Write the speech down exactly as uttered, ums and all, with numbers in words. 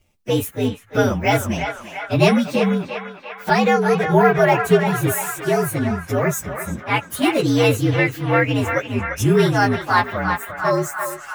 basically, boom, resume. And then we can find out a little bit more about activities as skills and endorsements. And activity, as you heard from Morgan, is what you're doing on the platform. It's the posts,